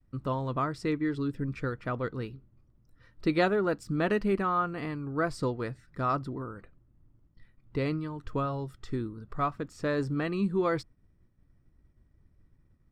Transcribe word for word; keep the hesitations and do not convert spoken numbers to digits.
with all of Our Savior's Lutheran Church, Albert Lea. Together let's meditate on and wrestle with God's Word. Daniel twelve two. The prophet says, "Many who are